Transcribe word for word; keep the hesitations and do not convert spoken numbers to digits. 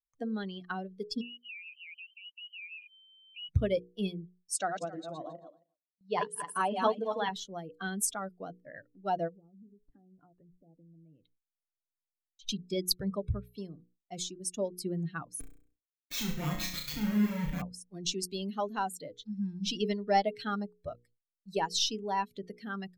the money out of the team, put it in Starkweather's wallet. Yes, yes, I yeah, held I the flashlight on Starkweather Weather while he was tying up and stabbing the maid. She did sprinkle perfume, as she was told to in the house. house when she was being held hostage. Mm-hmm. She even read a comic book. Yes, she laughed at the comic